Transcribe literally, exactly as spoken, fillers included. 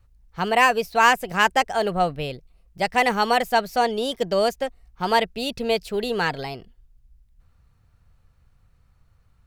हमरा विश्वासघातक अनुभव भेल जखन हमर सबसँ नीक दोस्त हमर पीठमे छुरी मारलनि।